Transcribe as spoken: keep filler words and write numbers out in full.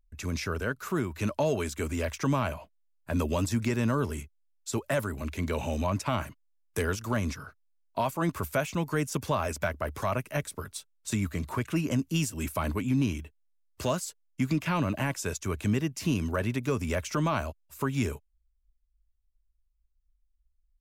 to ensure their crew can always go the extra mile, and the ones who get in early so everyone can go home on time. There's Grainger, offering professional-grade supplies backed by product experts so you can quickly and easily find what you need. Plus, you can count on access to a committed team ready to go the extra mile for you.